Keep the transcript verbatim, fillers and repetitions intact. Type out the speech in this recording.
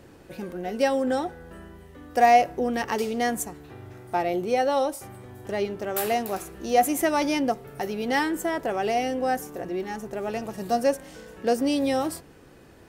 Por ejemplo, en el día uno trae una adivinanza, para el día dos trae un trabalenguas y así se va yendo, adivinanza, trabalenguas, adivinanza, trabalenguas. Entonces los niños